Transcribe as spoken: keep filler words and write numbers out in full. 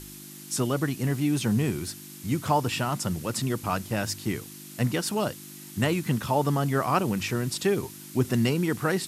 Celebrity interviews or news, you call the shots on what's in your podcast queue. And guess what? Now you can call them on your auto insurance too with the Name Your Price